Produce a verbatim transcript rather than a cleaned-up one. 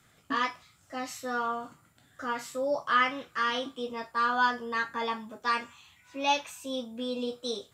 at kaso, kasuan ay tinatawag na kalambutan, flexibility.